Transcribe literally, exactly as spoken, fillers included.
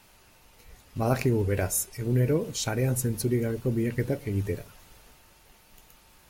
Badakigu, beraz, egunero, sarean zentzurik gabeko bilaketak egitera.